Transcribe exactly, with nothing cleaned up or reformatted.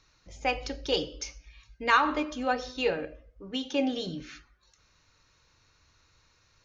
said to Kate, "Now that you are here, we can leave."